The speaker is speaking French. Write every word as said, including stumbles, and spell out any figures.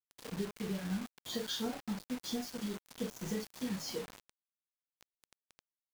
Depuis Berlin, chercha un soutien soviétique à ses aspirations.